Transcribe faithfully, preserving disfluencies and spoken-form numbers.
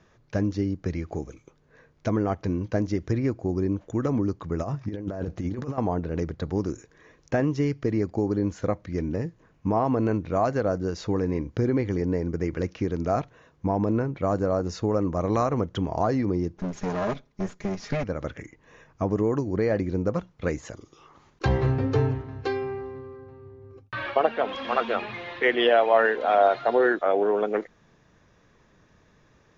தஞ்சை பெரிய கோவில். தமிழ்நாட்டின் தஞ்சை பெரிய கோவிலின் குடமுழுக்கு விழா இரண்டாயிரத்தி இருபதாம் ஆண்டு நடைபெற்ற போது தஞ்சை பெரிய கோவிலின் சிறப்பு என்ன, மாமன்னன் ராஜராஜ சோழனின் பெருமைகள் என்ன என்பதை விளக்கியிருந்தார் மாமன்னன் ராஜராஜ சோழன் வரலாறு மற்றும் ஆய்வு மையத்தின் செயலாளர் எஸ் கே ஸ்ரீதர் அவர்கள். அவரோடு உரையாடியிருந்தவர் ரைசல். வணக்கம் வணக்கம். ஆஸ்திரேலியா வாழ் தமிழ் உள்ளங்கள்